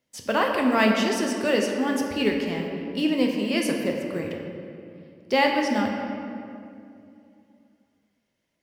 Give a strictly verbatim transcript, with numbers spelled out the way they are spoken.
But I can ride just as good as Hans Peter can, even if he is a fifth grader. Dad was not